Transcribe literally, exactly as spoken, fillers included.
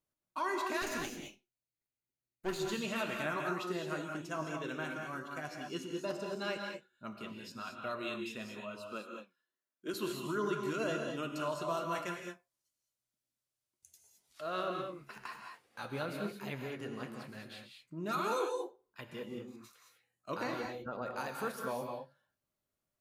Orange Cassidy versus Jimmy Havoc, and I don't understand how you can tell me that a match with Orange Cassidy isn't the best of the night. I'm kidding, it's not. Darby and Sammy was, but this was really good. You want to tell us about it, Micah? Um, I'll be honest with you, I really didn't like this match. No, I didn't. Okay. I, not like I, first of all,